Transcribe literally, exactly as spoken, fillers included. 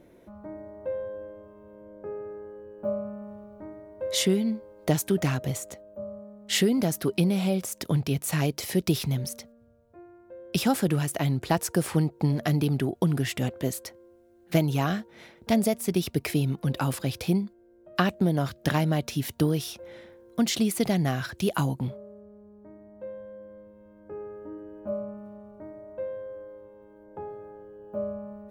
Schön, dass du da bist. Schön, dass du innehältst und dir Zeit für dich nimmst. Ich hoffe, du hast einen Platz gefunden, an dem du ungestört bist. Wenn ja, dann setze dich bequem und aufrecht hin, atme noch dreimal tief durch und schließe danach die Augen.